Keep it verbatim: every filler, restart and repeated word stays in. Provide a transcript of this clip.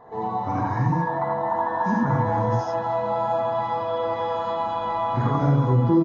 para él y para mí. Recordando con todo